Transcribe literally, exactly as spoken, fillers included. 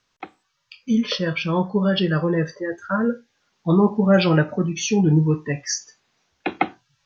Il cherche à encourager la relève théâtrale en encourageant la production de nouveaux textes.